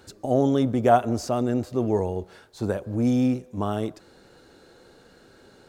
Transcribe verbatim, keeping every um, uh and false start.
His only begotten Son into the world so that we might